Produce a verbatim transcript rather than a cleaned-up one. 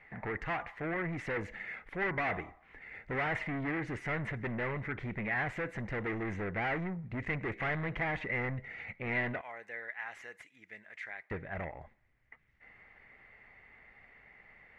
Gortat four, he says, for Bobby, the last few years the Suns have been known for keeping assets until they lose their value. Do you think they finally cash in, and are their assets even attractive at all?